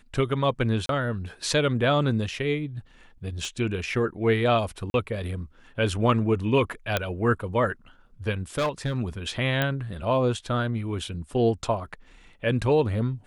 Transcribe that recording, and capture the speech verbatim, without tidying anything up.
took him up in his arms, set him down in the shade, then stood a short way off to look at him as one would look at a work of art, then felt him with his hand, and all this time he was in full talk, and told him